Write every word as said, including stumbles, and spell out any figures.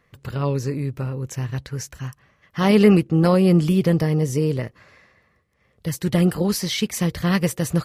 Brause über, o Zarathustra, heile mit neuen Liedern deine Seele, dass du dein großes Schicksal tragest, das noch